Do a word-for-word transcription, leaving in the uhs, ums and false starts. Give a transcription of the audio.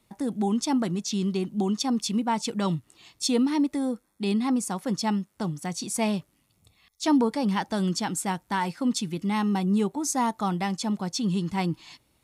từ bốn trăm bảy mươi chín đến bốn trăm chín mươi ba triệu đồng, chiếm hai mươi tư đến hai mươi sáu phần trăm tổng giá trị xe. Trong bối cảnh hạ tầng trạm sạc tại không chỉ Việt Nam mà nhiều quốc gia còn đang trong quá trình hình thành,